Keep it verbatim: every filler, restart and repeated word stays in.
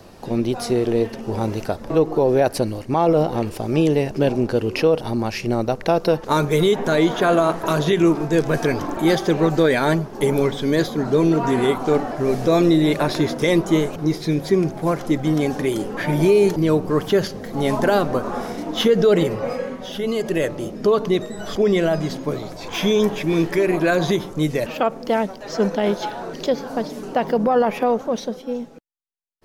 Condițiile cu handicap. Eu cu o viață normală, am familie, merg în cărucior, am mașină adaptată. Am venit aici la azilul de bătrâni. Este vreo doi ani. Îi mulțumesc lui domnul director, lui domnii asistente. Ne simțim foarte bine între ei. Și ei ne ocrocesc, ne întreabă ce dorim. Și ne trebuie, tot ne pune la dispoziție. Cinci mâncări la zi ne dă. Șapte ani sunt aici. Ce să facem? Dacă boala așa a fost să fie.